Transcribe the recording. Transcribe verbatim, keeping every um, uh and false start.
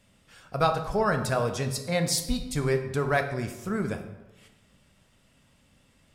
about the core intelligence and speak to it directly through them.